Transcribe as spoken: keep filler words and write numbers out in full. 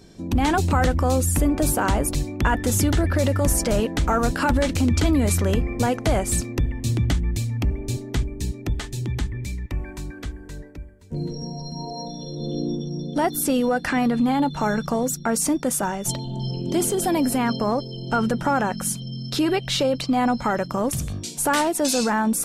Nanoparticles synthesized at the supercritical state are recovered continuously like this. Let's see what kind of nanoparticles are synthesized. This is an example of the products. Cubic-shaped nanoparticles, size is around